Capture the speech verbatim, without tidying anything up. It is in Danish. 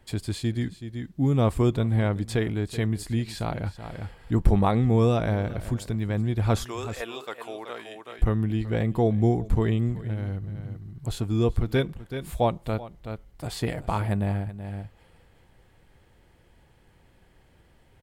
Manchester City, City, uden at have fået den her vitale Champions League-sejr, jo på mange måder er, er fuldstændig vanvittigt. Har slået alle rekorder i Premier League, hvad angår mål, point øh, og så videre. På den front, der, der, der ser jeg bare, at han er... Han er